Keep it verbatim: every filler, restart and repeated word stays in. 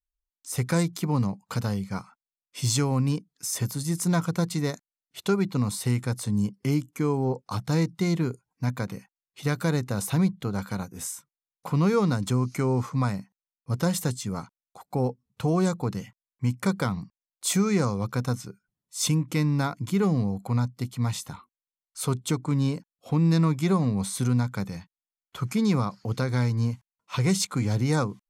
世界規模の課題が非常に切実な形で人々の生活に影響を与えている中で開かれたサミットだからです。このような状況を踏まえ、私たちはここ洞爺湖でみっかかん昼夜を分かたず真剣な議論を行ってきました。率直に本音の議論をする中で、時にはお互いに激しくやり合う